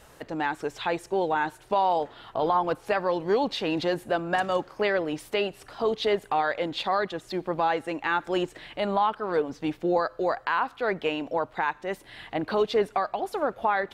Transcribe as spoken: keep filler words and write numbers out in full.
At Damascus High School last fall. Along with several rule changes, the memo clearly states coaches are in charge of supervising athletes in locker rooms before or after a game or practice, and coaches are also required